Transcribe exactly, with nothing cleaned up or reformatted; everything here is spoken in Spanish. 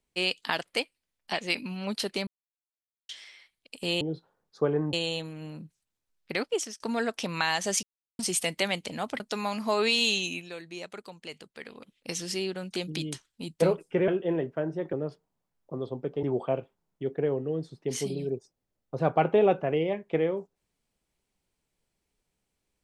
de arte hace mucho tiempo. Eh, Niños suelen, em, Creo que eso es como lo que más así consistentemente, ¿no? Pero toma un hobby y lo olvida por completo, pero bueno, eso sí dura un tiempito. y ¿Y tú? creo, creo en la infancia que unas, cuando son pequeños, dibujar, yo creo, ¿no? En sus tiempos Sí. libres. O sea, aparte de la tarea, creo,